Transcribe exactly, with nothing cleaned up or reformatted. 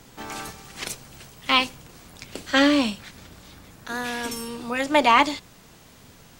Hi. Hi. Um, where's my dad?